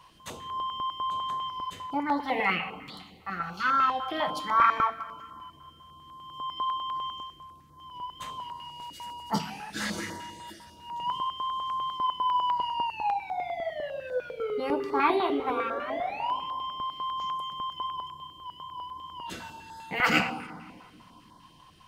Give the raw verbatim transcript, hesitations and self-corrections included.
You're making around me. Oh my, good job. You playing now?